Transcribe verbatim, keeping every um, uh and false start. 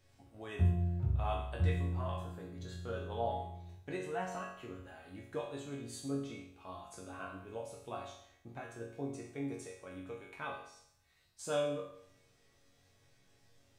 with um, a different part of the finger just further along. But it's less accurate there. You've got this really smudgy part of the hand with lots of flesh compared to the pointed fingertip where you've got your callus. So